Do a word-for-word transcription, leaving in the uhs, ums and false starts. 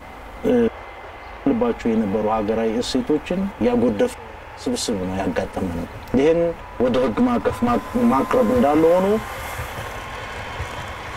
ልባቸው የነበሩ ሀገራዊ እሴቶችን ያጎደፍ ስብስብ ነው ያጋጠመን ይሄን ወደ ህግ ማቀፍ ማቅረብ እንዳለ ሆኖ